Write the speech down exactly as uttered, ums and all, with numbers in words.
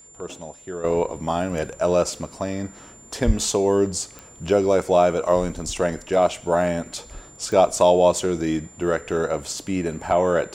Personal hero of mine, we had L S McLean, Tim Swords, Jug Life Live at Arlington Strength, Josh Bryant, Scott Salwasser, the director of Speed and Power at